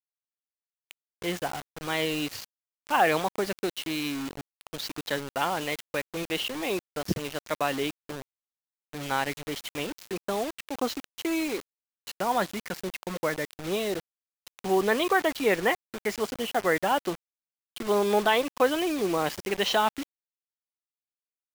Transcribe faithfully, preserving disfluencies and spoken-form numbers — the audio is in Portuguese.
Exato, mas, cara, é uma coisa que eu te consigo te ajudar, né? Tipo, é com investimentos. Assim, eu já trabalhei com, na área de investimentos, então, tipo, eu consigo te, te dar umas dicas assim, de como guardar dinheiro. Tipo, não é nem guardar dinheiro, né? Porque se você deixar guardado, tipo, não dá em coisa nenhuma. Você tem que deixar